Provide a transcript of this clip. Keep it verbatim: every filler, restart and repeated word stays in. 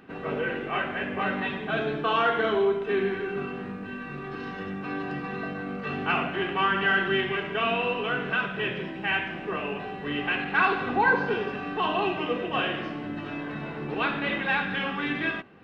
Brothers Sharp and Bart and Cousin Fargo too. Out to the barnyard we would go, learn how to pigeon cats grow. We had cows and horses all over the place. One day we laughed till we just